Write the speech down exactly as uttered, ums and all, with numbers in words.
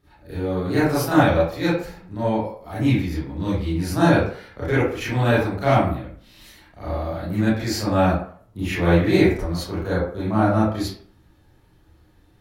Я-то знаю ответ, но они, видимо, многие не знают. Во-первых, почему на этом камне не написано ничего о евреях, там, насколько я понимаю, надпись